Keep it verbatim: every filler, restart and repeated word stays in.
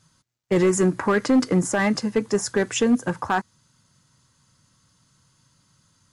It is important in scientific descriptions of class